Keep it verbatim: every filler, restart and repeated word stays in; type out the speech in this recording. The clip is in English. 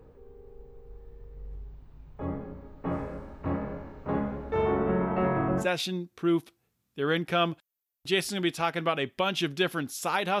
Recession-proof their income. Jason's going to be talking about a bunch of different side hustles